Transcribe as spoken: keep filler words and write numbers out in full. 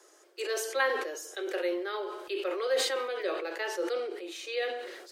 I les plantes, amb terreny nou, i per no deixar en mal lloc la casa d'on eixien,